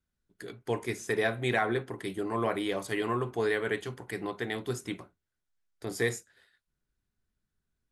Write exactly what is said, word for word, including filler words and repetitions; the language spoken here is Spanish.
que- porque sería admirable porque yo no lo haría, o sea, yo no lo podría haber hecho porque no tenía autoestima. Entonces,